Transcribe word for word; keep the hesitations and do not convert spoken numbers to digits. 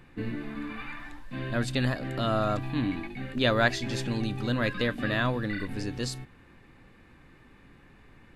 Now we're just gonna have, uh, hmm. Yeah, we're actually just gonna leave Lynn right there for now. We're gonna go visit this